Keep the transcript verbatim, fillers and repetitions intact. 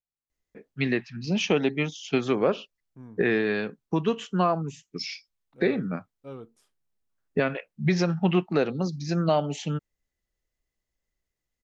Milletimizin şöyle bir sözü var. Hı. Ee, hudut namustur. Değil Evet. mi? Evet. Yani bizim hudutlarımız bizim namusumuz